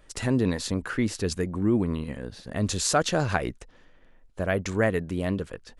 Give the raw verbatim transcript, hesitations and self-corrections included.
Tenderness increased as they grew in years, and to such a height that I dreaded the end of it.